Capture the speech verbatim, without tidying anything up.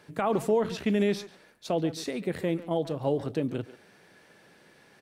Koude voorgeschiedenis zal dit zeker geen al te hoge temperatuur.